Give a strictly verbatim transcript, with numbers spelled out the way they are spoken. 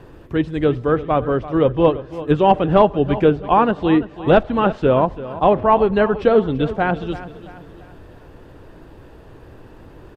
Preaching that goes verse by verse through a book is often helpful because, honestly, left to myself, I would probably have never chosen this passage.